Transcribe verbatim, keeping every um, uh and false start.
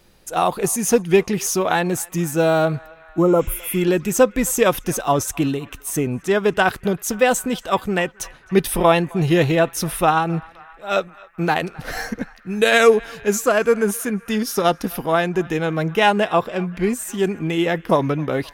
Auch, es ist halt wirklich so eines dieser Urlaubsziele, die so ein bisschen auf das ausgelegt sind. Ja, wir dachten uns, wäre es nicht auch nett, mit Freunden hierher zu fahren? Äh, nein. No, es sei denn, es sind die Sorte Freunde, denen man gerne auch ein bisschen näher kommen möchte.